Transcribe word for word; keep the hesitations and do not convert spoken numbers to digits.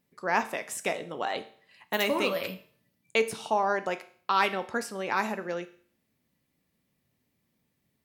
graphics get in the way. And totally. I think it's hard. Like, I know personally I had a really